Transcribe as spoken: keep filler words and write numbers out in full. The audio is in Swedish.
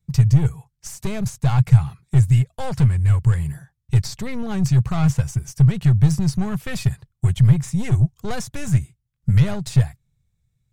to do. Stamps dot com is the ultimate no-brainer. It streamlines your processes to make your business more efficient, which makes you less busy. Mail check.